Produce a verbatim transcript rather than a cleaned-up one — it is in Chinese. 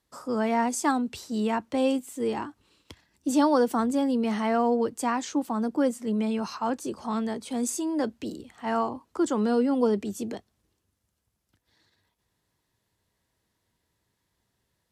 盒呀、橡皮呀、杯子呀。以前我的房间里面还有我家书房的柜子里面有好几筐的全新的笔，还有各种没有用过的笔记本。